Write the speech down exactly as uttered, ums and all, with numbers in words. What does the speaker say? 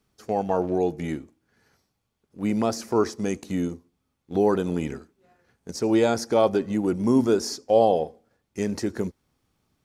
form our worldview. We must first make you Lord and leader. And so we ask God that you would move us all into complete